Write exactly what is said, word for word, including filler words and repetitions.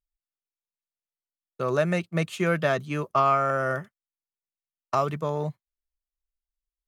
So let me make sure that you are audible.